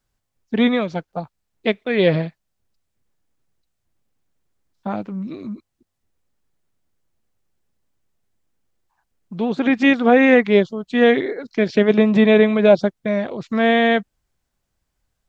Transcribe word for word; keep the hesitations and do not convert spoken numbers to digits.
Free नहीं हो सकता। एक तो ये है। हाँ तो दूसरी चीज भाई एक ये सोचिए कि सिविल इंजीनियरिंग में जा सकते हैं उसमें।